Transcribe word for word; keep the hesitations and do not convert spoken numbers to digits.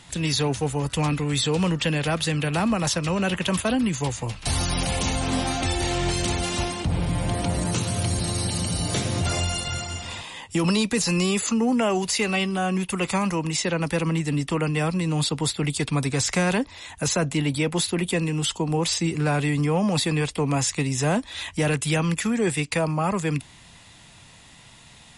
Izao vaovao atoandro izao manotra ny arabo izay mindralamy manasanao anaraka hatramin'ny farany ny vaovao. Eo amin'ny pejin'ny finoana ho tsianaina ny tolakandro amin'ny seranam-piaramanidin'ny taolan'ny aro ny nonce apostolique eto Madagasikara sady délégué apostolique an'ny Nos Comores sy La Réunion Monseigneur Thomas Gariza iara-dia aminy koa ireo évêka maro avy amin'ny